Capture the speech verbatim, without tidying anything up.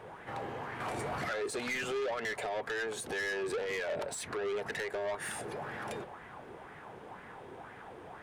Alright, so usually on your calipers there's a uh, spring you have to take off.